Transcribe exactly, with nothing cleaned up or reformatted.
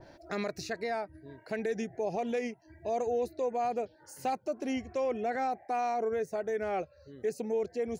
ਅੰਮ੍ਰਿਤ ਛਕਿਆ ਖੰਡੇ ਦੀ ਪਹੁਲ ਲਈ। ਔਰ ਉਸ ਤੋਂ ਬਾਅਦ ਸੱਤ ਤਰੀਕ ਤੋਂ ਲਗਾਤਾਰ ਉਰੇ ਸਾਡੇ ਨਾਲ ਇਸ ਮੋਰਚੇ ਨੂੰ